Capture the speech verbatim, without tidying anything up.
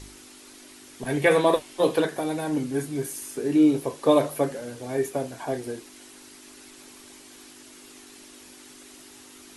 مع اني كذا مره قلت لك تعالى نعمل بيزنس، ايه اللي فكرك فجاه عايز تعمل حاجه زي دي؟